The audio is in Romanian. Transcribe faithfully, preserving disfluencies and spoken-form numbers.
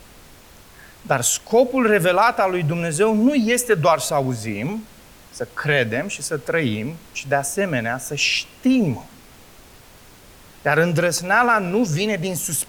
Dar scopul revelat al lui Dumnezeu nu este doar să auzim, să credem și să trăim, ci de asemenea să știm. Dar îndrăzneala nu vine din suspiciune.